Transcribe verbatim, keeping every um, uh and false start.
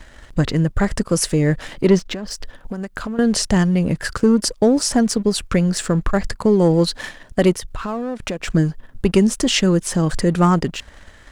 But in the practical sphere, it is just when the common understanding excludes all sensible springs from practical laws that its power of judgment begins to show itself to advantage.